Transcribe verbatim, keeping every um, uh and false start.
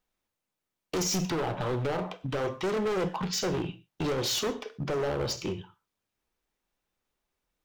És situada al nord del terme de Cortsaví i al sud del de la Bastida.